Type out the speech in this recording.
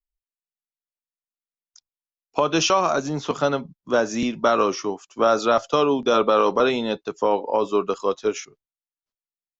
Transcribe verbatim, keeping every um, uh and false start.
پادشاه از این سخن وزیر برآشفت و از رفتار او در برابر این اتفاق آزرده خاطر شد.